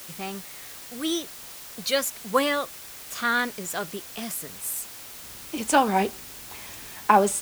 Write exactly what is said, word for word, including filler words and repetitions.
thing. We just, well, time is of the essence. It's all right. I was